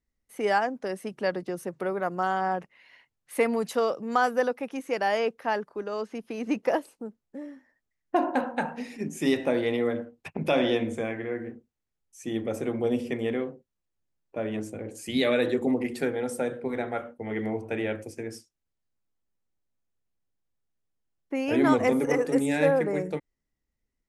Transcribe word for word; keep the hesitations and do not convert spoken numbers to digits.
Entonces sí, claro, yo sé programar, sé mucho más de lo que quisiera de cálculos y físicas. Sí, está bien igual. Está bien, o sea, creo que sí, para ser un buen ingeniero, está bien saber. Sí, ahora yo como que echo de menos saber programar, como que me gustaría harto hacer eso. Sí, Hay un no, montón es, de es, es oportunidades que he chévere. puesto.